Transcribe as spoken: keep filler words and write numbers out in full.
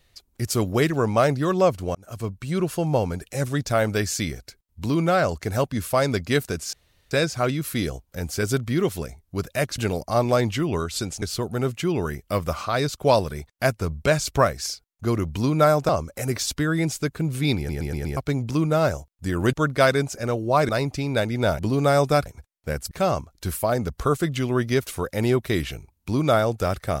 It's a way to remind your loved one of a beautiful moment every time they see it. Blue Nile can help you find the gift that says how you feel and says it beautifully with Exgenal online jeweler since an assortment of jewelry of the highest quality at the best price. Go to Blue Nile dot com and experience the convenience of shopping Blue Nile, the original guidance and a wide nineteen ninety-nine. Blue Nile dot com. That's com to find the perfect jewelry gift for any occasion. Blue Nile dot com.